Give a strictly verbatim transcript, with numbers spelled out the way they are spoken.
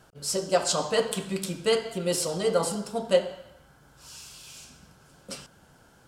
Cette garde champêtre qui pue, qui pète, qui met son nez dans une trompette.